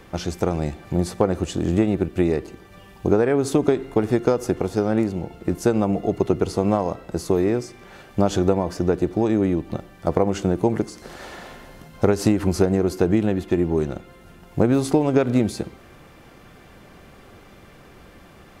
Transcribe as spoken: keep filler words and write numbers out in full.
нашей страны, муниципальных учреждений и предприятий. Благодаря высокой квалификации, профессионализму и ценному опыту персонала эс о е эс в наших домах всегда тепло и уютно, а промышленный комплекс России функционирует стабильно и бесперебойно. Мы, безусловно, гордимся